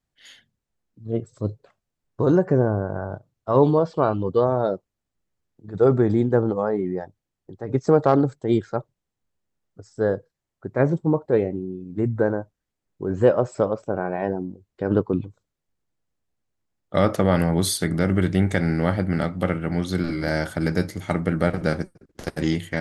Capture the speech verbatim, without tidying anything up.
زي الفل. بقول لك انا اول ما اسمع عن موضوع جدار برلين ده من قريب يعني. انت اكيد سمعت عنه في التاريخ صح؟ بس كنت عايز افهم اكتر يعني ليه اتبنى وازاي اثر اصلا على العالم والكلام ده كله. اه طبعا، هو بص، جدار برلين كان واحد من اكبر الرموز اللي خلدت الحرب الباردة في التاريخ.